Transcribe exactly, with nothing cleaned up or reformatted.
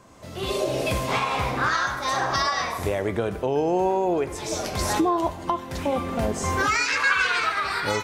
An octopus. Very good. Oh, it's a small octopus.